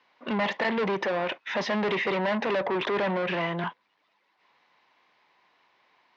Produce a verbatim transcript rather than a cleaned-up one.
Martello di Thor, facendo riferimento alla cultura norrena.